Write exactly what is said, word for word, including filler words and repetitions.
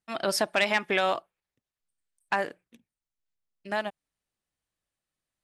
O sea, por ejemplo, ah, no, no.